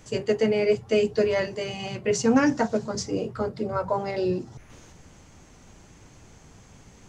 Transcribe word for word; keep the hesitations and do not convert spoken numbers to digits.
siente tener este historial de presión alta, pues continúa con el